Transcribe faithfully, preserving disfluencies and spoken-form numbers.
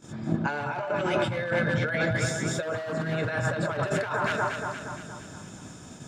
Uh, I don't really care if drinks, sodas, or any of that stuff, so I just got